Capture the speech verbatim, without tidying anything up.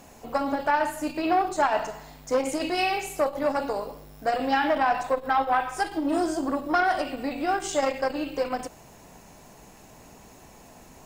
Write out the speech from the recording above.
હુકમ થતા સીપીનો ચાર્જ જેસીબીએ સોંપ્યો હતો. દરમિયાન રાજકોટના વોટ્સએપ ન્યૂઝ ગ્રુપમાં એક વિડીયો શેર કરી તેમજ